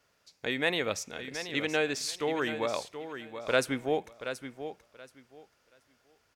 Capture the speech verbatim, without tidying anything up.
Maybe many of us know this, even know this story well. But as we walk, but as we walk, but as we walk,